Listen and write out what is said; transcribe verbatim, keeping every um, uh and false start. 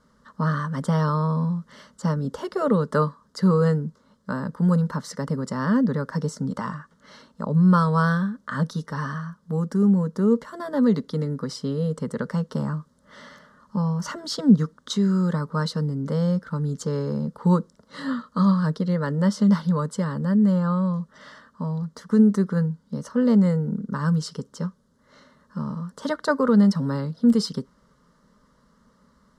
와, 맞아요. 참, 이 태교로도 좋은 굿모닝 팝스가 되고자 노력하겠습니다. 엄마와 아기가 모두 모두 편안함을 느끼는 곳이 되도록 할게요. 어, 삼십육 주라고 하셨는데 그럼 이제 곧 어, 아기를 만나실 날이 머지 않았네요. 어, 두근두근 예, 설레는 마음이시겠죠. 어, 체력적으로는 정말 힘드시겠죠.